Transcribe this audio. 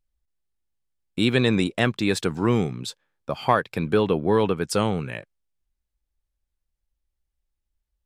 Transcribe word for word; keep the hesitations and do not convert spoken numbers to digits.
Even in the emptiest of rooms, the heart can build a world of its own.